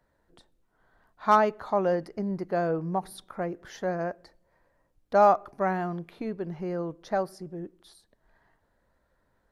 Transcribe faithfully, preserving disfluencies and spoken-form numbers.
high-collared indigo moss crepe shirt, dark brown Cuban-heeled Chelsea boots,